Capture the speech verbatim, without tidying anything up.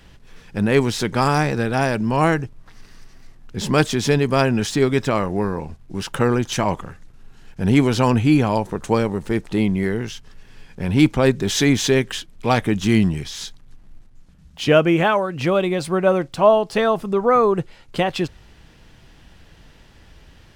And they was the guy that I admired as much as anybody in the steel guitar world was Curly Chalker. And he was on Hee Haw for twelve or fifteen years, and he played the C six like a genius. Chubby Howard joining us for another Tall Tale from the Road. Catch us